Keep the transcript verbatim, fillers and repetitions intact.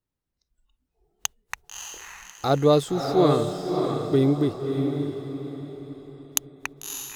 Aduasu fua, gbengbe.